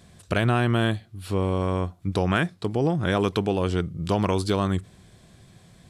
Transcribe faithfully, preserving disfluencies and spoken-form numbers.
v prenájme v dome to bolo, hej, ale to bolo, že dom rozdelený